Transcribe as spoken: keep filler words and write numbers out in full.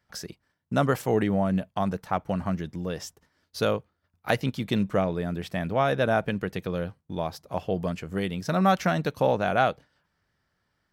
number forty-one on the top one hundred list. So I think you can probably understand why that app in particular lost a whole bunch of ratings. And I'm not trying to call that out.